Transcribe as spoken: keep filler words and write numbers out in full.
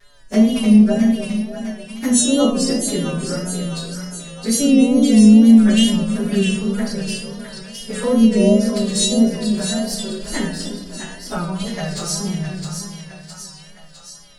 Anything but and still perception of resentment, deceiving genuine impression of the beautiful presence, before he leaves or distorts perhaps, hence, far better to snare.